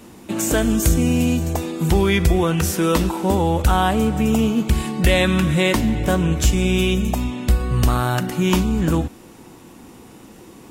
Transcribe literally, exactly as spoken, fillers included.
Sân si vui buồn sướng khổ ai bi, đem hết tâm trí mà thí lục